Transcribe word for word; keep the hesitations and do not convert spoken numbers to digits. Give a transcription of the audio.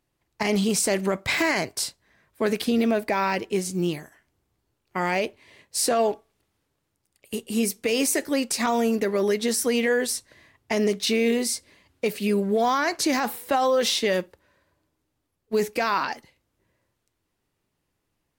And he said, repent, for the kingdom of God is near. All right. So he's basically telling the religious leaders and the Jews, if you want to have fellowship with God,